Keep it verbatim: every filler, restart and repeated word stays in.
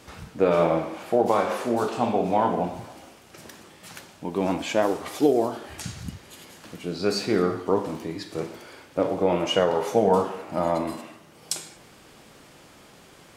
The four by four tumble marble will go on the shower floor, which is this here, broken piece, but that will go on the shower floor. Um,